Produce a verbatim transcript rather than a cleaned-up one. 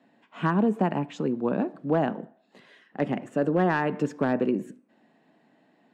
How does that actually work? Well, okay, so the way I describe it is